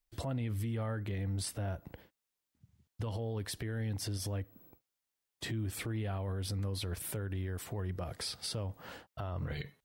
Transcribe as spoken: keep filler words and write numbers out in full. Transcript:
plenty of V R games that the whole experience is like two, three hours, and those are thirty or forty bucks. So, um, right.